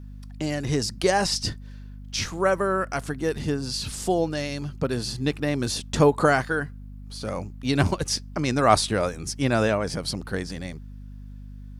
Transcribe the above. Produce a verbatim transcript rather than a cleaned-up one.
and his guest, Trevor, I forget his full name, but his nickname is Toe Cracker. So, you know, it's, I mean, they're Australians. You know, they always have some crazy name.